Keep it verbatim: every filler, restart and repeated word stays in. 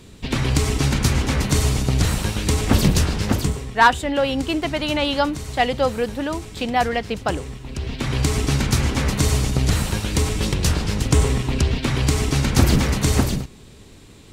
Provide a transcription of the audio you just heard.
రాష్ట్రంలో ఇంకింత పెరిగిన ఈగం, చలితో వృద్ధులు, చిన్నారుల తిప్పలు.